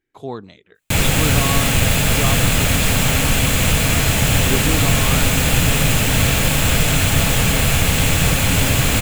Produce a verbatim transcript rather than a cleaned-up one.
coordinator. It was on job which was on